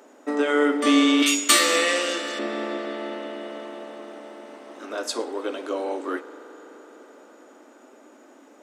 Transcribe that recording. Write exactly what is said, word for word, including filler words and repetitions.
There begins. And that's what we're going to go over.